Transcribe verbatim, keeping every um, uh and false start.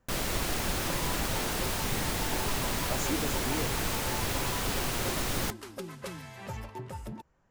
Спасибо за мир.